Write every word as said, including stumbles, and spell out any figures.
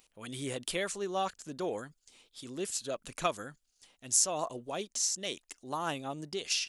When he had carefully locked the door, he lifted up the cover and saw a white snake lying on the dish.